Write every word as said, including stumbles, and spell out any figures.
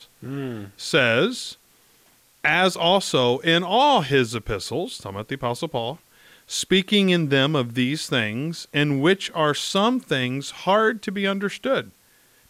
mm. says, as also in all his epistles, talking about the Apostle Paul, speaking in them of these things, in which are some things hard to be understood,